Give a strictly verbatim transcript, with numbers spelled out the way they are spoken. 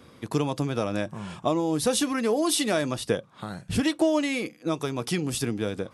車止めたらね、うん、あの久しぶりに恩師に会いまして、はい、首里高になんか今勤務してるみたいで、